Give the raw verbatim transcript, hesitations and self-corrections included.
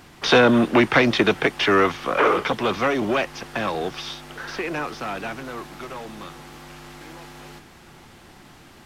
Um, we painted a picture of uh, a couple of very wet elves sitting outside having a good old moan.